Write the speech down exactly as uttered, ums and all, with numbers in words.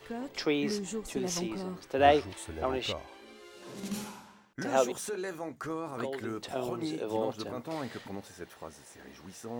trees through the seasons. Today, I want to Le jour se lève encore avec le premier dimanche de printemps et que prononcer cette phrase, c'est réjouissant.